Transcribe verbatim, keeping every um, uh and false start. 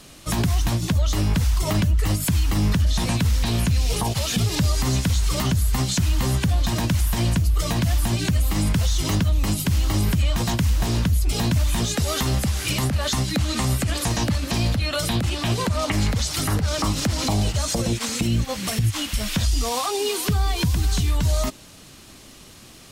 Но он не знает ничего.